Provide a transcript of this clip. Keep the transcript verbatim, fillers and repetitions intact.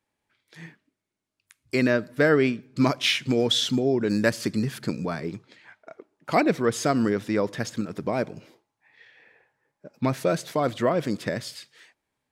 In a very much more small and less significant way, kind of a summary of the Old Testament of the Bible. My first five driving tests,